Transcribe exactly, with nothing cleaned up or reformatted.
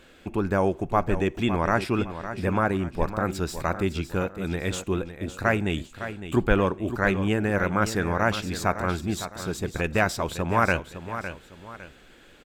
de a ocupa pe deplin orașul, de mare importanță strategică în estul Ucrainei. Trupelor ucrainiene rămase în oraș li s-a transmis să se predea sau să moară.